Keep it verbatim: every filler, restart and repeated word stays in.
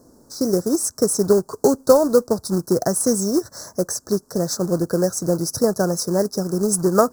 Les risques, c'est donc autant d'opportunités à saisir, explique la Chambre de commerce et d'industrie internationale qui organise demain